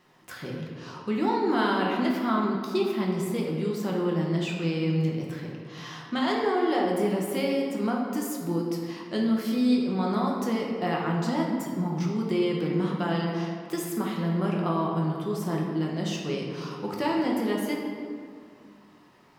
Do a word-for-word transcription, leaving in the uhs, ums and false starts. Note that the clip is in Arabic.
إدخال. واليوم آه، رح نفهم كيف هالنساء بيوصلوا للنشوة من الإدخال. مع إنه الدراسات ما بتثبت إنه في مناطق آه، عن جد موجودة بالمهبل تسمح للمرأة إنه توصل للنشوة، وكتار من الدراسات